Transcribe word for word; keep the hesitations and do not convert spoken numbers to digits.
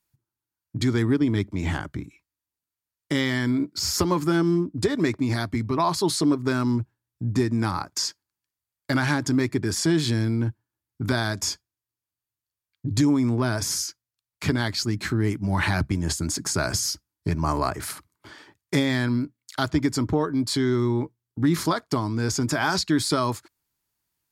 do they really make me happy? And some of them did make me happy, but also some of them did not. And I had to make a decision that doing less can actually create more happiness and success in my life. And I think it's important to reflect on this and to ask yourself,